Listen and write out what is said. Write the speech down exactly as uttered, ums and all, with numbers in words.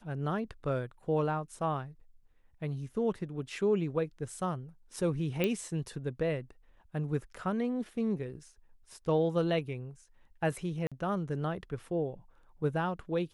a night bird call outside, and he thought it would surely wake the sun. So he hastened to the bed, and with cunning fingers stole the leggings, as he had done the night before, without waking